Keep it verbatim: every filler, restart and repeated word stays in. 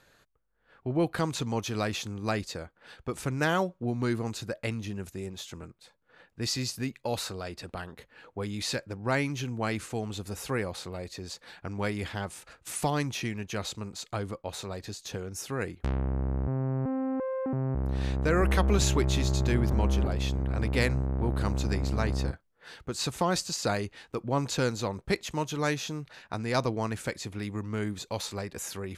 Well, we'll come to modulation later, but for now we'll move on to the engine of the instrument. This is the oscillator bank, where you set the range and waveforms of the three oscillators and where you have fine-tune adjustments over oscillators two and three. There are a couple of switches to do with modulation, and again we'll come to these later. But suffice to say that one turns on pitch modulation and the other one effectively removes oscillator three